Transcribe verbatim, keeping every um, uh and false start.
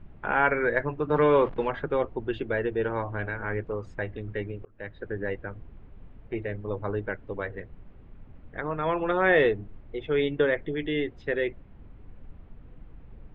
আর এখন তো ধরো তোমার সাথে আর খুব বেশি বাইরে বের হওয়া হয় না, আগে তো সাইক্লিং টাইক্লিং করতে একসাথে যাইতাম, সেই টাইম গুলো ভালোই কাটতো বাইরে। এখন আমার মনে হয় এইসব ইনডোর অ্যাক্টিভিটি ছেড়ে